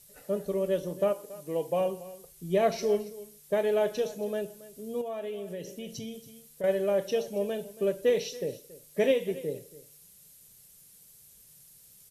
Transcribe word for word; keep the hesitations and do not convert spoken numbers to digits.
într-un rezultat global Iașul, care la acest moment nu are investiții, care la acest moment plătește credite